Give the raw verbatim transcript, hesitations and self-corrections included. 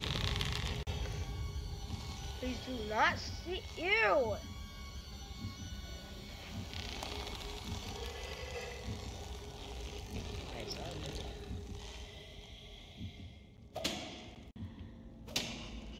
Please do not see you.